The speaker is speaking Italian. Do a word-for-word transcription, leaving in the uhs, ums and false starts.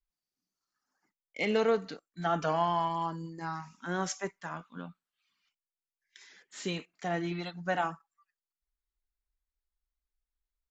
E loro d Madonna, è uno spettacolo. Sì, te la devi recuperà.